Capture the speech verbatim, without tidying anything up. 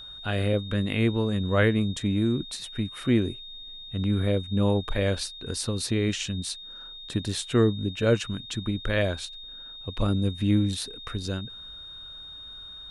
I have been able in writing to you to speak freely, and you have no past associations to disturb the judgment to be passed upon the views presented.